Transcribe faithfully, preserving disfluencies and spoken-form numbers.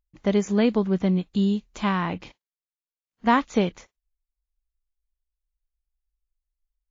that is labeled with an E tag. That's it.